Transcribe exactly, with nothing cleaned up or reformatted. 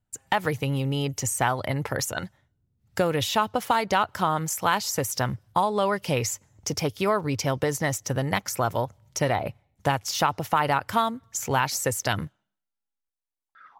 everything you need to sell in person. Go to shopify.com slash system, all lowercase, to take your retail business to the next level today. That's shopify.com slash system.